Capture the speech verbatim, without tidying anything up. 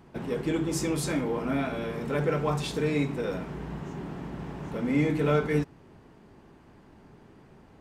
Aquilo que ensina o Senhor, né? Entrar pela porta estreita, caminho que leva a perdição.